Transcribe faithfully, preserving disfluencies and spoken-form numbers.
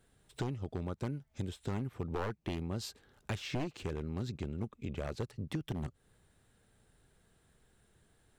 سٲنۍ حکوٗمتن ہندوستٲنۍ فٹ بال ٹیمس ایشیٲیی کھیلن منٛز گِنٛدنُک اجازت دِیُت نہٕ۔